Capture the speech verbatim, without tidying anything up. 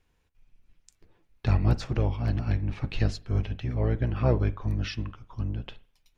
Damals wurde auch eine eigene Verkehrsbehörde, die Oregon Highway Commission, gegründet.